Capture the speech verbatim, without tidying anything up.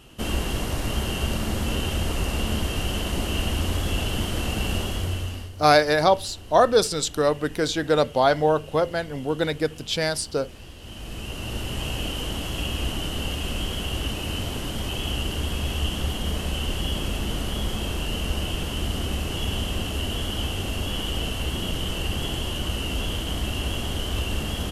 Uh, it helps our business grow because you're going to buy more equipment and we're going to get the chance to